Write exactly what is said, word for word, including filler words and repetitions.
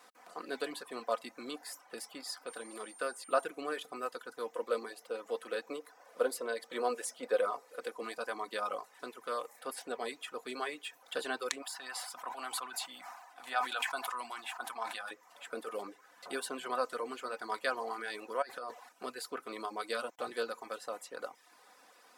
Ne dorim să fim un partid mixt, deschis către minorități. La Târgu Mureș, deocamdată, cred că o problemă este votul etnic. Vrem să ne exprimăm deschiderea către comunitatea maghiară, pentru că toți suntem aici, locuim aici. Ceea ce ne dorim să, să propunem soluții viabile și pentru români, și pentru maghiari, și pentru romi. Eu sunt jumătate român, jumătate maghiar, mama mea e unguroaică, mă descurc în limba maghiară la nivel de conversație, da.